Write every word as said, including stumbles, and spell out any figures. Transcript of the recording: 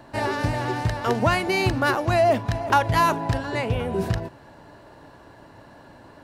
I'm winding my way out of the lane.